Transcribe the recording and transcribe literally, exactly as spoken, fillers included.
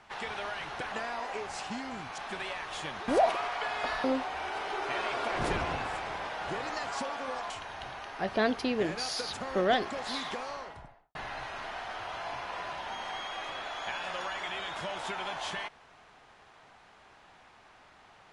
Get to the ring. Back now is huge to the action. And he fights it off. Getting that shoulder up. I can't even sprint. Out of the ring and even closer to the chain.